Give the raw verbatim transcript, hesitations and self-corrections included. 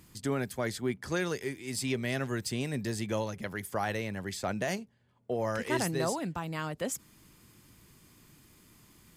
He's doing it twice a week. Clearly, is he a man of routine, and does he go like every Friday and every Sunday? Or you gotta is this... know him by now at this